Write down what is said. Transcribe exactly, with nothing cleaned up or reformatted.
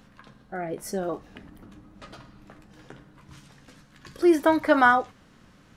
Alright, so please don't come out.